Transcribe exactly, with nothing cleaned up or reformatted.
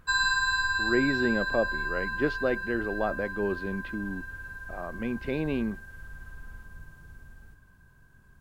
raising a puppy, right? Just like there's a lot that goes into uh, maintaining